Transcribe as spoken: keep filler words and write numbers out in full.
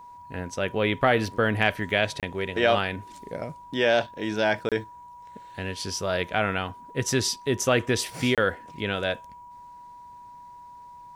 And it's like, well, you probably just burn half your gas tank waiting yep. in line. Yeah. Yeah, exactly. And it's just like, I don't know. It's just, it's like this fear, you know, that